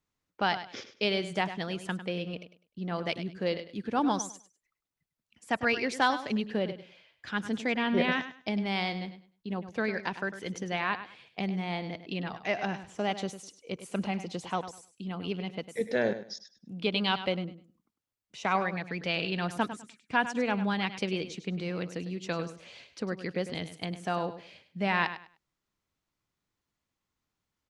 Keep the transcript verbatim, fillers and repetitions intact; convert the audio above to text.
but it is definitely something, you know, that you could, you could almost separate yourself and you could concentrate on that and then, you know, throw your efforts into that. And then, you know, uh, so that just, it's sometimes it just helps, you know, even if it's it does. getting up and showering every day, you know, some concentrate on one activity that you can do. And so you chose to work your business. And so that